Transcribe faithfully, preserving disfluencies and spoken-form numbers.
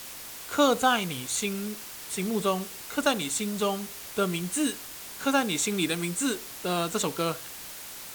刻在你心心目中、刻在你心中的名字、刻在你心里的名字的这首歌。